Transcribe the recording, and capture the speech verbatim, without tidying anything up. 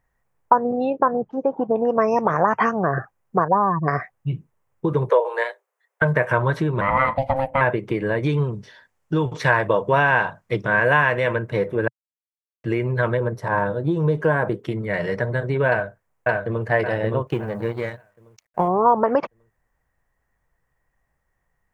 ตอนนี้ตอนนี้พี่ได้กินในนี่ไหมอะหมาล่าทั่งอะหมาล่านะนี่พูดตรงๆนะตั้งแต่คำว่าชื่อหมาล่าไปก็ไม่กล้าไปกินแล้วยิ่งลูกชายบอกว่าไอ้หมาล่าเนี่ยมันเผ็ดเวลาลิ้นทำให้มันชาก็ยิ่งไม่กล้าไปกินใหญ่เลยทั้งๆที่ว่าในเมืองไทยใครก็กินกันเยอะแยะอ๋อมันไม่